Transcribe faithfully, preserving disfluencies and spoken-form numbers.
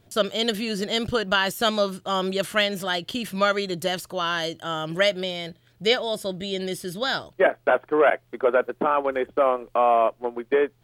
some interviews and input by some of um, your friends like Keith Murray, the Def Squad, um, Redman. They'll also be in this as well. Yes, that's correct. Because at the time when they sung, uh, when we did